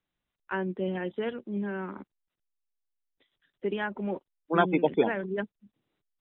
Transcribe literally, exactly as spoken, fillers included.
antes de ayer una... Sería como... Una citación. Claro,